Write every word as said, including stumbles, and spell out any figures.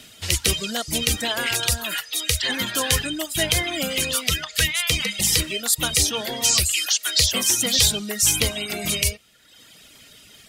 de todo la punta, en todo lo ve. Sigue los pasos, es eso me esté.